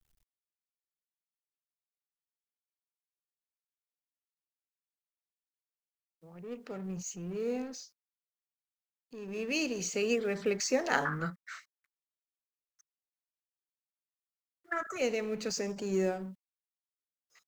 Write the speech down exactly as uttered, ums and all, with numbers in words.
Morir por mis ideas y vivir y seguir reflexionando. No tiene mucho sentido.